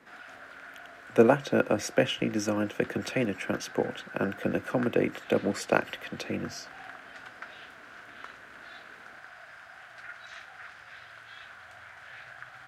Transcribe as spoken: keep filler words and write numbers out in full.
The latter are specially designed for container transport and can accommodate double-stacked containers.